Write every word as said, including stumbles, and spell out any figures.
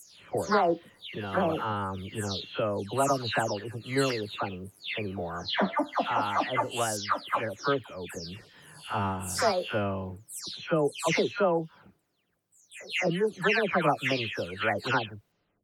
for it. Right. You know, right. um, you know, so Blood on the Saddle isn't nearly as funny anymore uh, as it was when it first opened. Uh, right. So, so okay, so, and you're, we're going to talk about many shows, right? We're not just